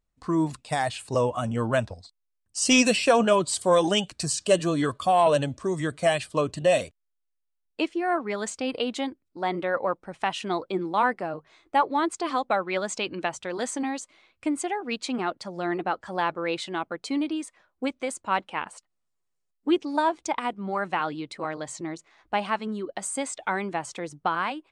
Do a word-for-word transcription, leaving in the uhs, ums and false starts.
improve cash flow on your rentals. See the show notes for a link to schedule your call and improve your cash flow today. If you're a real estate agent, lender, or professional in Largo that wants to help our real estate investor listeners, consider reaching out to learn about collaboration opportunities with this podcast. We'd love to add more value to our listeners by having you assist our investors buy